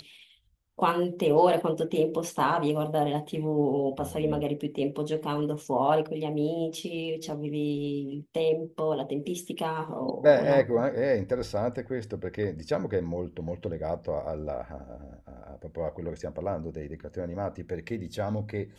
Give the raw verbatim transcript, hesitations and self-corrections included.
Quante ore, quanto tempo stavi a guardare la T V? Passavi magari più tempo giocando fuori con gli amici? Cioè, avevi il tempo, la tempistica o, o Beh, no? ecco, eh, è interessante questo perché diciamo che è molto, molto legato alla- a, a- proprio a quello che stiamo parlando dei, dei cartoni animati, perché diciamo che